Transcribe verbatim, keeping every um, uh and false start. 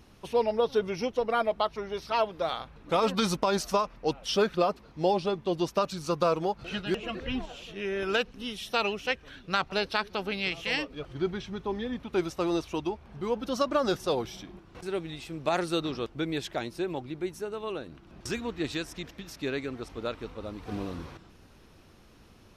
Słoną nocy wyrzucą, rano patrzą, że jest hałda. Każdy z Państwa od trzech lat może to dostarczyć za darmo. siedemdziesięciopięcioletni staruszek na plecach to wyniesie? Gdybyśmy to mieli tutaj wystawione z przodu, byłoby to zabrane w całości. Zrobiliśmy bardzo dużo, by mieszkańcy mogli być zadowoleni. Zygmunt Jasiecki, Pilski Region Gospodarki Odpadami Komunalnymi.